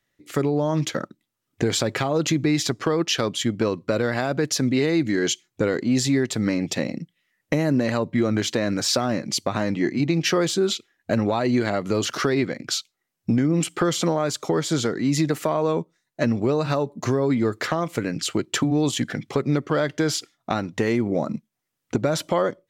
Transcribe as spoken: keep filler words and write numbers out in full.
for the long term. Their psychology-based approach helps you build better habits and behaviors that are easier to maintain. And they help you understand the science behind your eating choices and why you have those cravings. Noom's personalized courses are easy to follow and will help grow your confidence with tools you can put into practice on day one. The best part?